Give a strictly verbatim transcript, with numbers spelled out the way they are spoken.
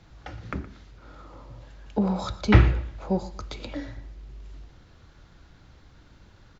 ух ты пух ты